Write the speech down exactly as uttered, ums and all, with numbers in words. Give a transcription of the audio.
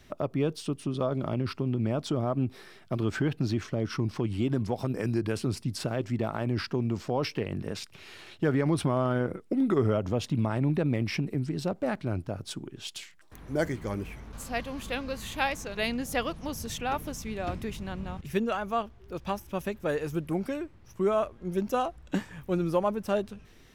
ab jetzt sozusagen eine Stunde mehr zu haben. Andere fürchten sich vielleicht schon vor jedem Wochenende, dass uns die Zeit wieder eine Stunde vorstellen lässt. Ja, wir haben uns mal umgehört, was die Meinung der Menschen im Weserbergland dazu ist. Merke ich gar nicht. Zeitumstellung ist scheiße. Dann ist der Rhythmus des Schlafes wieder durcheinander. Ich finde einfach, das passt perfekt, weil es wird dunkel, früher im Winter und im Sommer wird es halt